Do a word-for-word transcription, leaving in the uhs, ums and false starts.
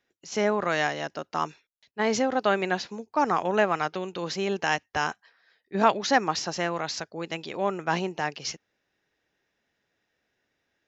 seuroja ja tota, näin seuratoiminnassa mukana olevana tuntuu siltä, että yhä useammassa seurassa kuitenkin on vähintäänkin